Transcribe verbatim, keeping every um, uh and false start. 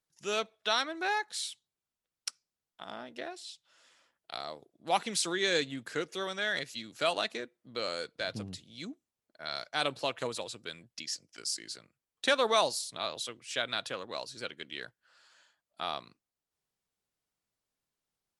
the Diamondbacks, I guess. Uh, Joakim Soria, you could throw in there if you felt like it, but that's mm. up to you. Uh, Adam Plutko has also been decent this season. Taylor Wells, also shouting out Taylor Wells. He's had a good year. Um,